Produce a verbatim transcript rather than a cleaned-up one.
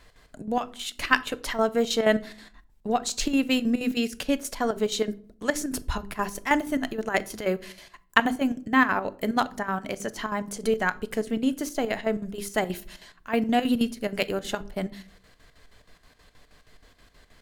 watch catch-up television, watch T V, movies, kids television, listen to podcasts, anything that you would like to do. And I think now in lockdown is a time to do that, because we need to stay at home and be safe. I know you need to go and get your shopping,